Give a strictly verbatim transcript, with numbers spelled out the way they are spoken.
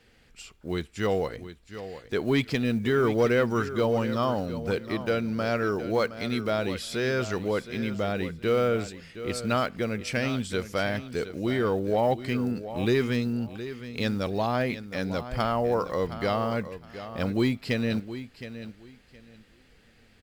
with joy, with joy, that we can endure we whatever's endure going whatever on, going that on, it doesn't matter it what matter anybody what says anybody or what anybody what does. Anybody does. It's not going to change the fact that we are walking, walking living, living in the light in the and the power, and the power of, God, of God, and we can, and we can